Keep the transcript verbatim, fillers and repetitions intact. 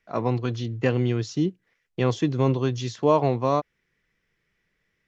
à vendredi dernier aussi. Et ensuite, vendredi soir, on va